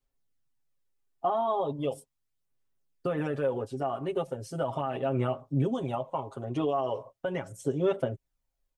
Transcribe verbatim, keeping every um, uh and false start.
哦，有，对对对，我知道那个粉丝的话，要你要如果你要放，可能就要分两次，因为粉